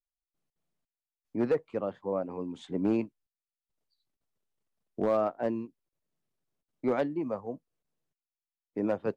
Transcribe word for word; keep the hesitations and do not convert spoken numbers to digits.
يذكر إخوانه المسلمين وأن يعلمهم بما فتح